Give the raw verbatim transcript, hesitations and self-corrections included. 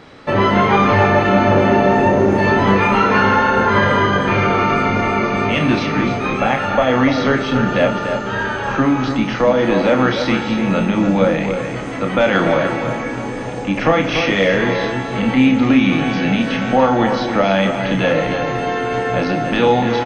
Industry, backed by research in depth, proves Detroit is ever seeking the new way, the better way. Detroit shares, indeed leads, in each forward stride today, as it builds